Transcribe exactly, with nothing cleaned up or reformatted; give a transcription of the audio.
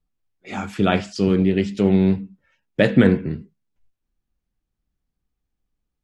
ja, vielleicht so in die Richtung Badminton.